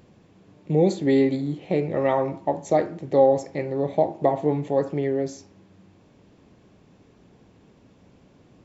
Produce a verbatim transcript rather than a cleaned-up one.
most really hang around outside the doors and will hog bathroom for its mirrors